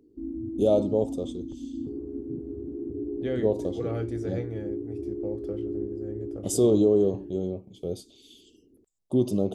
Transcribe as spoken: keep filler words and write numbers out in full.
Ja, die Bauchtasche. Ja, die Bauchtasche. Oder halt diese ja. Hänge, nicht die Bauchtasche, sondern diese Hängetasche. Achso, Jojo, Jojo, ich weiß. Gut, und dann